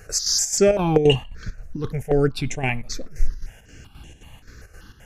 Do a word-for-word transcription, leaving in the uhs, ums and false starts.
So, looking forward to trying this one.